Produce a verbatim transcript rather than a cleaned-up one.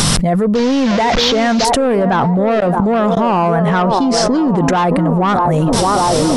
Never believed that sham story about More of More Hall and how he slew the Dragon of Wantley.